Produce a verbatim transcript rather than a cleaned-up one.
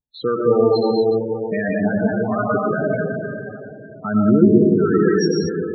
circles, and architecture. I'm really curious